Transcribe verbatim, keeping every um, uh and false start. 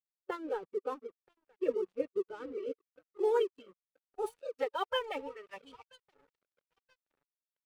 تنگ آ چکا ہوں کہ مجھے دکان میں کوئی چیز اس کی جگہ پر نہیں مل رہی ہے۔